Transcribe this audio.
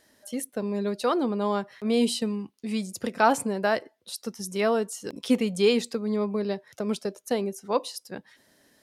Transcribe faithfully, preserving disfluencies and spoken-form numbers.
артистом или ученым, но умеющим видеть прекрасное, да, что-то сделать, какие-то идеи, чтобы у него были, потому что это ценится в обществе.